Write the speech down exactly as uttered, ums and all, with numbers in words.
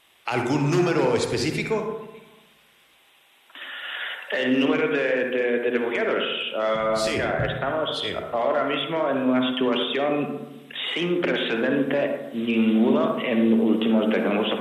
¿Algún número específico? El número de, de, de refugiados. Uh, sí. Mira, estamos sí. ahora mismo en una situación sin precedente ninguno en últimos, digamos,